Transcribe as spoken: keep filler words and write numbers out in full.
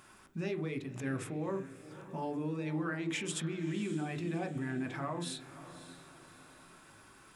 They waited, therefore, although they were anxious to be reunited at Granite House.